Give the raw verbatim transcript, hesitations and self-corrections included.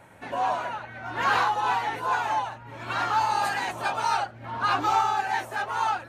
Amor es amor, amor es amor, amor es amor.